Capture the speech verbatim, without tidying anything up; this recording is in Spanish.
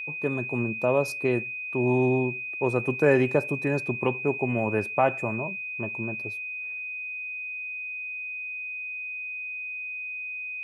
Que me comentabas que tú, o sea, tú te dedicas, tú tienes tu propio como despacho, ¿no? Me comentas.